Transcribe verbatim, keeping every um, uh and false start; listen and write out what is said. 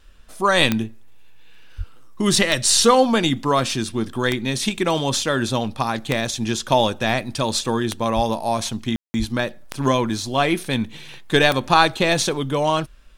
friend who's had so many brushes with greatness, he could almost start his own podcast and just call it that and tell stories about all the awesome people he's met throughout his life, and could have a podcast that would go on